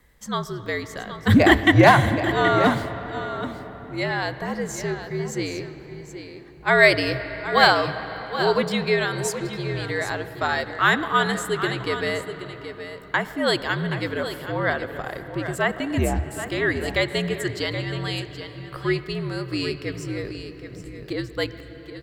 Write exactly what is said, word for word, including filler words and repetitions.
This also is very sad. Yeah, yeah, yeah, yeah. Uh, yeah, that is so crazy. Alrighty, well, what would you give it on the spooky meter out of five? I'm honestly gonna give it, I feel like I'm gonna give it a four out of five because I think it's scary. Like, I think it's a genuinely creepy movie. It gives you, gives like,